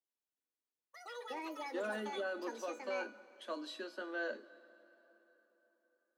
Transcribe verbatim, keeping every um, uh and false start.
Yani gel, gel, gel mutfakta çalışıyorsan ve